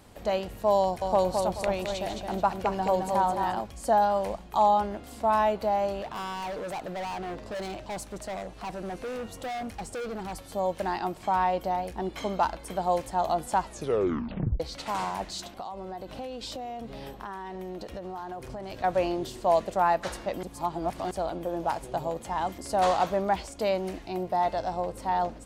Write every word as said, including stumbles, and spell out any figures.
Day four post-operation. I'm back in the hotel now. So on Friday I was at the Milano Clinic Hospital having my boobs done. I stayed in the hospital overnight on Friday and come back to the hotel on Saturday. Discharged, got all my medication, and the Milano Clinic arranged for the driver to pick me up until I'm coming back to the hotel. So I've been resting in bed at the hotel.